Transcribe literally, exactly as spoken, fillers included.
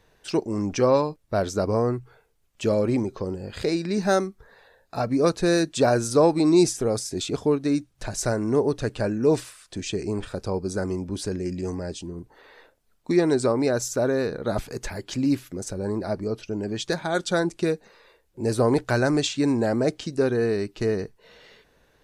رو اونجا بر زبان جاری میکنه. خیلی هم ابیات جذابی نیست راستش، یه خورده تصنع و تکلف توشه این خطاب زمین بوس لیلی و مجنون. گویا نظامی از سر رفع تکلیف مثلا این ابیات رو نوشته، هرچند که نظامی قلمش یه نمکی داره که